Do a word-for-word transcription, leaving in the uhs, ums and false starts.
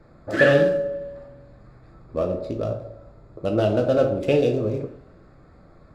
बहुत अच्छी बात, वरना अल्लाह ताला पूछेंगे कि भाई